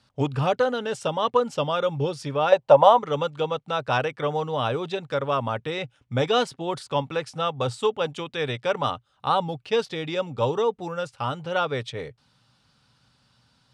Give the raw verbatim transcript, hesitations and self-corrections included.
ઉદ્ઘાટન અને સમાપન સમારંભો સિવાય તમામ રમતગમતના કાર્યક્રમોનું આયોજન કરવા માટે મેગા સ્પોર્ટ્સ કોમ્પ્લેક્સના બસો પંચોતેર એકરમાં આ મુખ્ય સ્ટેડિયમ ગૌરવપૂર્ણ સ્થાન ધરાવે છે.